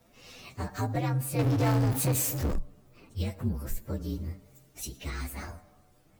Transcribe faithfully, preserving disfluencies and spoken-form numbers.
A Abram se vydal na cestu, jak mu Hospodin přikázal.